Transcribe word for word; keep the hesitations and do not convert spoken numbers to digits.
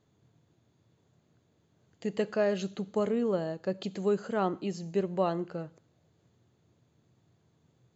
ты такая же тупорылая как и твой храм из сбербанка